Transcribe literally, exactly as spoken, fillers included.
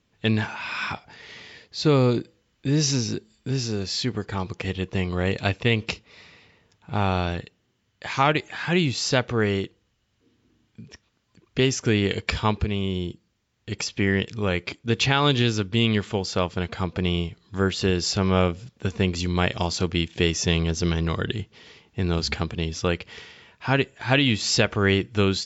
And how, so this is this is a super complicated thing, right? I think uh, how do how do you separate basically a company experience, like the challenges of being your full self in a company versus some of the things you might also be facing as a minority in those companies? Like how do how do you separate those